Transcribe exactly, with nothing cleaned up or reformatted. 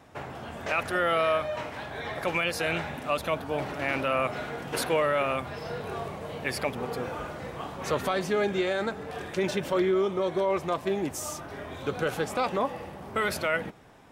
After uh, a couple minutes in, I was comfortable, and uh, the score uh, is comfortable too. So five zero in the end, clean sheet for you, no goals, nothing. It's the perfect start, no? Perfect start.